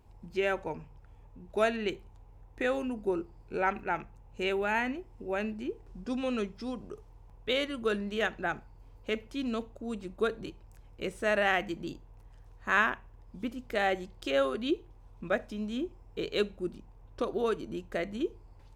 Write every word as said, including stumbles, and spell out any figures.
jeegom golle pewnugol lamɗam heewani wandi dumuno juɗɗo ɓeydugol ndiyam ɗam hefti nokkuji goɗɗi e saraji ɗi ha bitikaji kewɗi battindi e eggudi toɓoji ɗi kadi